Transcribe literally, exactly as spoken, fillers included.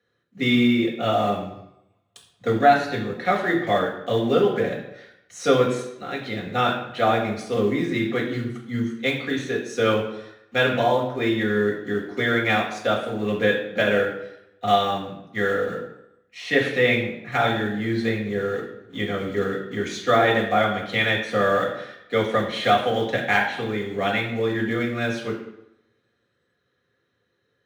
the um, the rest and recovery part a little bit. So it's again not jogging slow easy, but you've you've increased it so metabolically you're you're clearing out stuff a little bit better. Um, you're shifting how you're using your you know your your stride and biomechanics, or go from shuffle to actually running while you're doing this. Which